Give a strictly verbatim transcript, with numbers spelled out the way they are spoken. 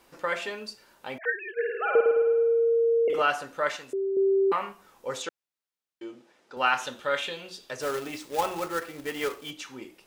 impressions, I Glass Impressions or search YouTube Glass Impressions, as I release one woodworking video each week.